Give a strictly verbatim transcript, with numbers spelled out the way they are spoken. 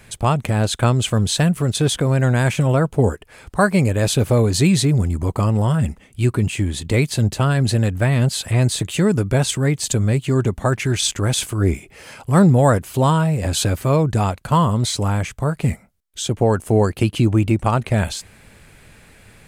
This podcast comes from San Francisco International Airport. Parking at S F O is easy when you book online. You can choose dates and times in advance and secure the best rates to make your departure stress-free. Learn more at flysfo.com slash parking. Support for K Q E D Podcast.